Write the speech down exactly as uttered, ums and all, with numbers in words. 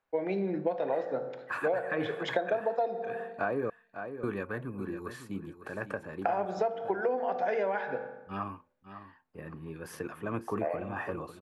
هو مين البطل اصلا؟ لا، مش مش كان ده ايوه البطل؟ ايوه ايوه، الياباني وال- والصيني الثلاثه اه تقريبا. بالظبط، كلهم قطعيه واحده. اه يعني بس الافلام بس الكوري كلها حلوه